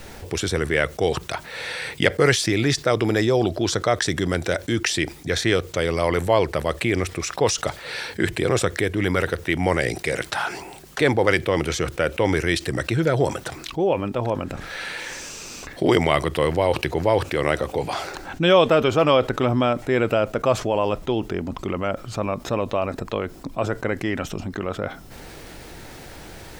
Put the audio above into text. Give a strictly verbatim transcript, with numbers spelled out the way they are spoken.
Se selviää kohta. Ja pörssiin listautuminen joulukuussa kaksikymmentäyksi ja sijoittajilla oli valtava kiinnostus, koska yhtiön osakkeet ylimerkattiin moneen kertaan. Kempoverin toimitusjohtaja Tomi Ristimäki, hyvää huomenta. Huomenta, huomenta. Huimaako toi vauhti, kun vauhti on aika kova? No joo, täytyy sanoa, että kyllähän me tiedetään, että kasvualalle tultiin, mutta kyllä me sanotaan, että toi asiakkaiden kiinnostus, niin kyllä se